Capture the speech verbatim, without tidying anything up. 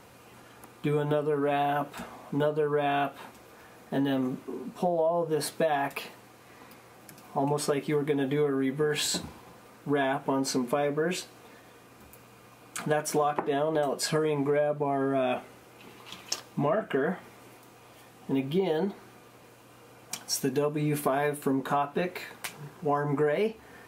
do another wrap, another wrap, and then pull all this back, almost like you were going to do a reverse wrap on some fibers. That's locked down. Now let's hurry and grab our uh, marker. And again, it's the W five from Copic, warm gray.